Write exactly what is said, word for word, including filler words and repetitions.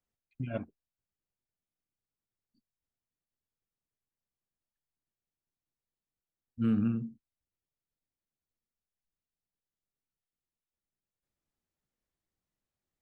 Eh, mhm.